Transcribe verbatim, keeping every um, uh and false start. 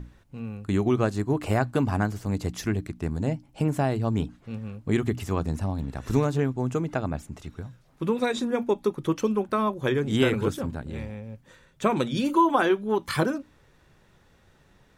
음. 그 요걸 가지고 계약금 반환 소송에 제출을 했기 때문에 행사의 혐의 뭐 이렇게 기소가 된 상황입니다. 부동산 실명법은 좀 이따가 말씀드리고요. 부동산 실명법도 그 도촌동 땅하고 관련이 있다는 예, 거죠? 그렇습니다. 예. 예. 잠깐만 이거 말고 다른